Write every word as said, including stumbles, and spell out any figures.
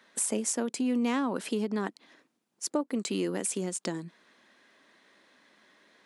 say so to you now if he had not spoken to you as he has done.